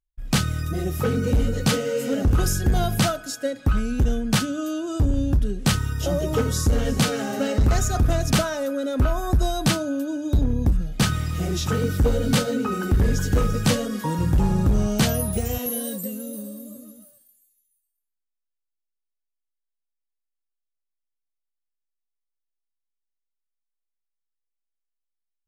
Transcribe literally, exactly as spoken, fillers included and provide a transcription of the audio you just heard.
Man, a finger in the air for the pussy motherfuckers that hate on you. Shoot the ghost and high. Right as I pass by when I'm on the move. Headed straight for the money and it makes the paper coming. Gonna do what I gotta do.